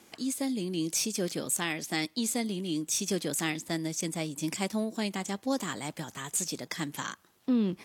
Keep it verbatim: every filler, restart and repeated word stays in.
一三零零七九九三二三一三零零七九九三二三呢，现在已经开通，欢迎大家拨打来表达自己的看法。嗯，